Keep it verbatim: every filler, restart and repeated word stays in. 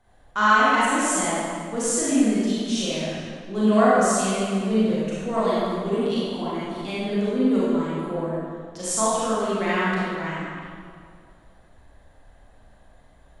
I, as I said, was sitting in the deep chair. Lenora was standing in the window, twirling the wooden acorn at the end of the window blind cord, desultorily round and round.